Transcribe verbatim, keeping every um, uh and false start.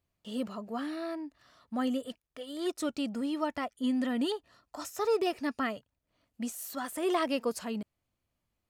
हे भगवान्! मैले एकैचोटि दुईवटा इन्द्रेणी कसरी देख्न पाएँ? विश्वासै लागेको छैन।